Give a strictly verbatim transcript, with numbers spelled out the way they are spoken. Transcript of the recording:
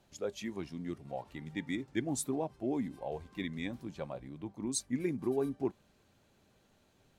Legislativa Júnior Mock M D B demonstrou apoio ao requerimento de Amarildo Cruz e lembrou a importância